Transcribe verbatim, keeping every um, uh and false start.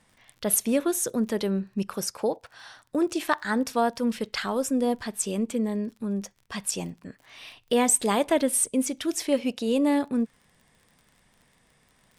Das Virus unter dem Mikroskop und die Verantwortung für tausende Patientinnen und Patienten. Er ist Leiter des Instituts für Hygiene und